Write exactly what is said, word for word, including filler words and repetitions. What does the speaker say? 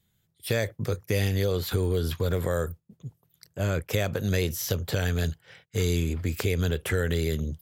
Jack McDaniels, who was one of our uh, cabin mates sometime, and he became an attorney, and